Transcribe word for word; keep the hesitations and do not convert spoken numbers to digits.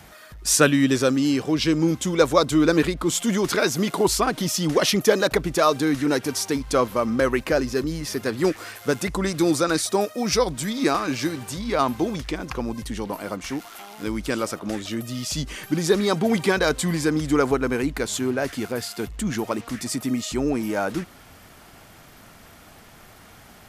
Salut les amis, Roger Muntu, la voix de l'Amérique au studio treize, micro cinq, ici Washington, la capitale de United States of America. Les amis, cet avion va décoller dans un instant. Aujourd'hui, hein, jeudi, un bon week-end, comme on dit toujours dans R M Show. Le week-end, là, ça commence jeudi ici. Mais les amis, un bon week-end à tous les amis de la voix de l'Amérique, à ceux-là qui restent toujours à l'écoute de cette émission et à nous.